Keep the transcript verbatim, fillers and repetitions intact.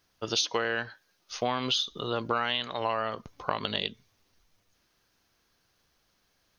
of the square forms the Brian Lara Promenade.